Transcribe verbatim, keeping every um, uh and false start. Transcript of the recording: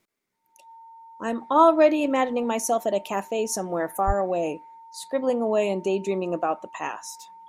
I'm already imagining myself at a cafe somewhere far away, scribbling away and daydreaming about the past.